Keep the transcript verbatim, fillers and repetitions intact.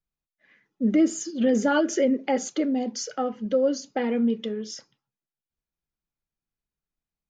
This results in estimates of those parameters.